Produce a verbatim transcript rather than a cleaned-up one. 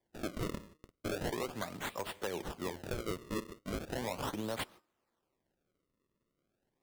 Moure les mans, els peus i el peu com els signes